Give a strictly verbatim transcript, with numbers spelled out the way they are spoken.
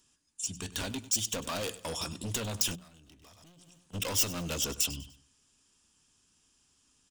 Sie beteiligt sich dabei auch an internationalen Debatten und Auseinandersetzungen.